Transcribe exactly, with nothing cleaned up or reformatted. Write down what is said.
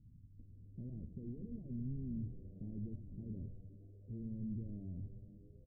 Alright, so what do I mean by this title? And uh,